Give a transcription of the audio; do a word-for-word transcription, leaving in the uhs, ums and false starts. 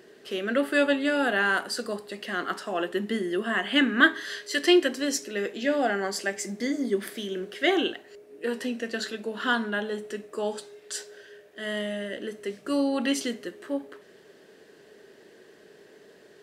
Okej, men då får jag väl göra så gott jag kan att ha lite bio här hemma. Så jag tänkte att vi skulle göra någon slags biofilmkväll. Jag tänkte att jag skulle gå och handla lite gott, eh, lite godis, lite pop.